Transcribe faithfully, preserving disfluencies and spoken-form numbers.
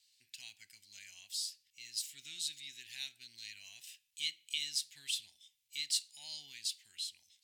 topic of layoffs is, for those of you that have been laid off, it is personal. It's always personal.